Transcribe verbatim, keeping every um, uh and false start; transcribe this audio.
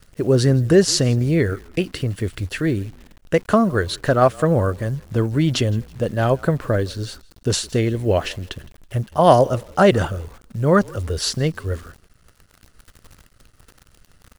It was in this same year, eighteen fifty-three, that Congress cut off from Oregon the region that now comprises the state of Washington and all of Idaho north of the Snake River.